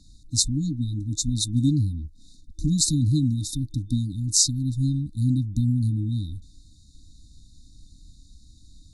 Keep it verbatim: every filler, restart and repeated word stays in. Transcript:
This right wind which was within him produced on him the effect of being outside of him and of bearing him away.